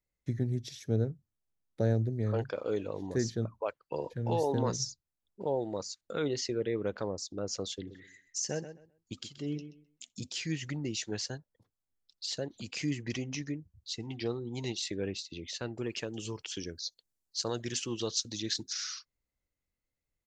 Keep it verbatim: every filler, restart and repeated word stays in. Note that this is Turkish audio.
Bir gün hiç içmeden dayandım yani. Kanka öyle İşte olmaz. can, Bak o, o canım istemedi. olmaz. O olmaz. Öyle sigarayı bırakamazsın, ben sana söyleyeyim. Sen iki değil iki yüz gün de içmesen, sen iki yüz birinci gün senin canın yine sigara isteyecek. Sen böyle kendi zor tutacaksın. Sana birisi uzatsa diyeceksin